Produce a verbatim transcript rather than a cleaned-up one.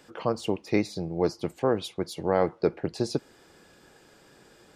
consultation was the first which allowed the participants